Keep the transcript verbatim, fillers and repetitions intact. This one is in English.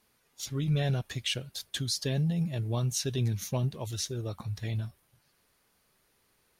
Three men are pictured, two standing and one sitting in front of a silver container.